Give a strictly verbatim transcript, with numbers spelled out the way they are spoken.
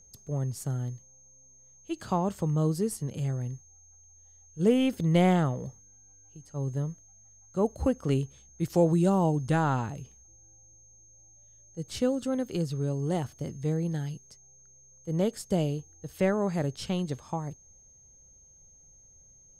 born son. He called for Moses and Aaron. "Leave now," he told them. "Go quickly before we all die." The children of Israel left that very night. The next day, the Pharaoh had a change of heart.